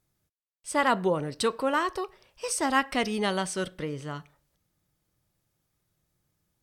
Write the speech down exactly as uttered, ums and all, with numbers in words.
Sarà buono il cioccolato e sarà carina la sorpresa.